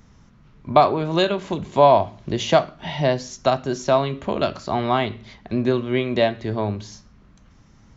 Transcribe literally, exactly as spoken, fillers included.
But with little footfall, the shop has started selling products online and delivering them to homes.